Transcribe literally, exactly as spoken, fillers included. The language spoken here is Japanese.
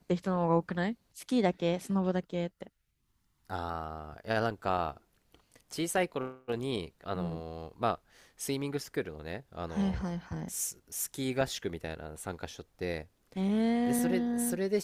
って人の方が多くない？スキーだけ、スノボだけって。ああ、いやなんか、小さい頃に、あうん。のーまあ、スイミングスクールのね、あはいのはいはい。ース、スキー合宿みたいなの参加しとって、えで、それ、そー。れで